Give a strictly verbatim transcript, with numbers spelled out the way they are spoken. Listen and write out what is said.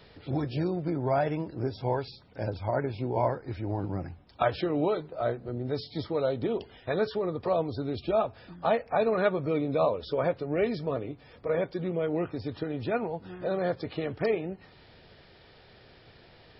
Would you be riding this horse as hard as you are if you weren't running? I sure would. I, I mean, that's just what I do. And that's one of the problems of this job. I, I don't have a billion dollars, so I have to raise money, but I have to do my work as Attorney General, mm-hmm. and then I have to campaign.